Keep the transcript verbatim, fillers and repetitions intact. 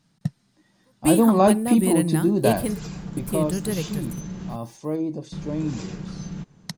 I don't like people to do that because she are afraid of strangers.